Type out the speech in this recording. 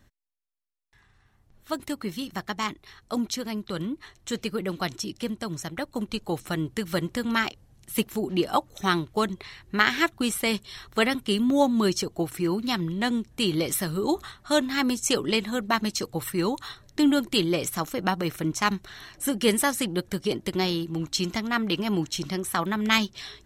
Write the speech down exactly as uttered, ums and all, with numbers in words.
Vâng, thưa quý vị và các bạn, ông Trương Anh Tuấn, Chủ tịch Hội đồng Quản trị kiêm Tổng Giám đốc Công ty Cổ phần Tư vấn Thương mại Dịch vụ Địa ốc Hoàng Quân, mã hát quy xê, vừa đăng ký mua mười triệu cổ phiếu nhằm nâng tỷ lệ sở hữu hơn hai mươi triệu lên hơn ba mươi triệu cổ phiếu, tương đương tỷ lệ sáu phẩy ba mươi bảy phần trăm. Dự kiến giao dịch được thực hiện từ ngày chín tháng năm đến ngày chín tháng sáu năm nay.